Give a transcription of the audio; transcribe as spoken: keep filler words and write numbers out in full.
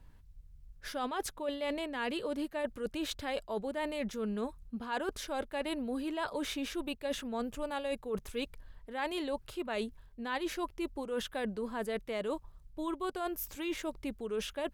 সমাজকল্যাণে নারী অধিকার প্রতিষ্ঠায় অবদানের জন্য ভারত সরকারের মহিলা ও শিশু বিকাশ মন্ত্রণালয় কর্তৃক রানী লক্ষ্মীবাঈ নারী শক্তি পুরস্কার দুহাজার তেরো, পূর্বতন স্ত্রী শক্তি পুরস্কার